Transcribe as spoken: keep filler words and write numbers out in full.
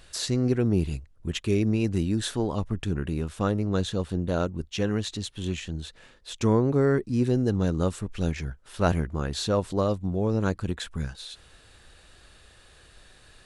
singular meeting, which gave me the useful opportunity of finding myself endowed with generous dispositions, stronger even than my love for pleasure, flattered my self-love more than I could express.